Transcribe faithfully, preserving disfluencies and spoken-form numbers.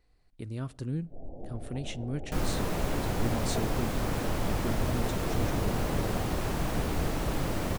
In the afternoon, come Phoenician merchants to bring us silk and bring honey to the treasury.